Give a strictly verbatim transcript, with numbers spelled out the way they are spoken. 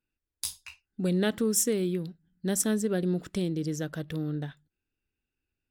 Bwe natuuse eyo nasanze bali mu kutendereza Katonda.